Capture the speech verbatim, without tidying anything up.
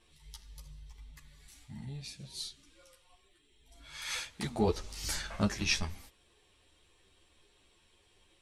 Месяц. И год. Отлично.